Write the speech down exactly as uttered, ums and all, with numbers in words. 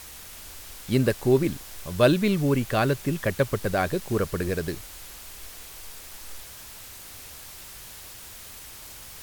இந்தக் கோவில் வல்வில்ஓரி காலத்தில் கட்டப்பட்டதாக கூறப்படுகிறது.